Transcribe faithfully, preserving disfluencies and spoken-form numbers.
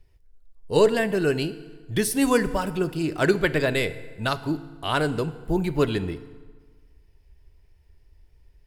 ఓర్లాండోలోని Disney World పార్కులోకి అడుగుపెట్టగానే నాకు ఆనందం పొంగిపొర్లింది.